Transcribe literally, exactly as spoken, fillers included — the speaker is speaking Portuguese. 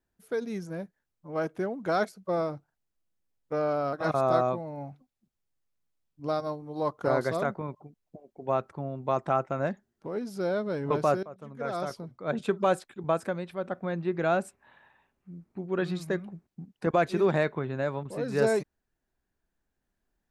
feliz, né? Não vai ter um gasto para para gastar Ah, com lá no, no local, pra gastar sabe? com, com, com, com bat- com batata, né? Pois é, velho, Ou vai pra, ser pra tu de não gastar com. graça. A gente basic- basicamente vai estar comendo de graça por, por a gente ter, Uhum. ter batido o E, recorde, né? Vamos se pois dizer é, assim.